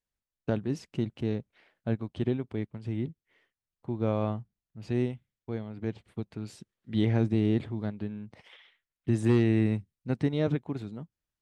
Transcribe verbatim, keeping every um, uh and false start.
Tal vez que el que algo quiere lo puede conseguir. Jugaba, no sé, podemos ver fotos viejas de él jugando en, desde, no tenía recursos, ¿no?